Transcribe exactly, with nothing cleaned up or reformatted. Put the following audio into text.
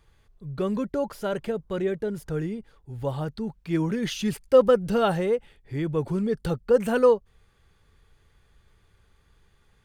गंगटोकसारख्या पर्यटनस्थळी वाहतूक केवढी शिस्तबद्ध आहे हे बघून मी थक्कच झालो!